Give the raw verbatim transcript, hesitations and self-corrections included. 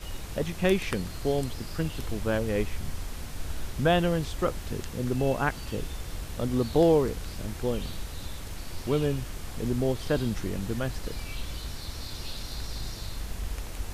Education forms the principal variation. Men are instructed in the more active and laborious employments, women in the more sedentary and domestic.